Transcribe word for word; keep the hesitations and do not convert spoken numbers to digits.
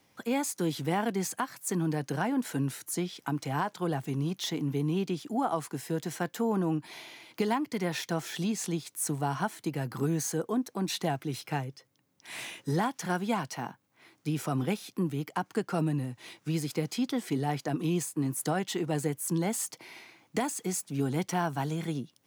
Erst durch Verdis achtzehnhundertdreiundfünfzig am Teatro La Fenice in Venedig uraufgeführte Vertonung gelangte der Stoff schließlich zu wahrhaftiger Größe und Unsterblichkeit. La Traviata, die vom rechten Weg abgekommene, wie sich der Titel vielleicht am ehesten ins Deutsche übersetzen lässt, das ist Violetta Valéry.